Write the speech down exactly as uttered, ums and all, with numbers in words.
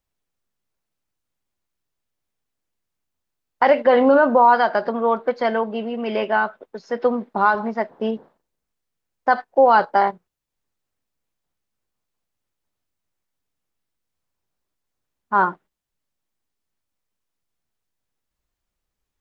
अरे गर्मियों में बहुत आता, तुम रोड पे चलोगी भी मिलेगा, उससे तुम भाग नहीं सकती। सबको आता है। हाँ।